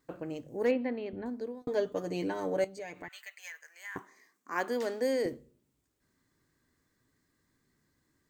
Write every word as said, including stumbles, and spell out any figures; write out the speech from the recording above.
நீர். உறைந்த நீர்னால் துருவங்கள் பகுதியெல்லாம் உறைஞ்சி பனிக்கட்டியாக இருக்குது இல்லையா, அது வந்து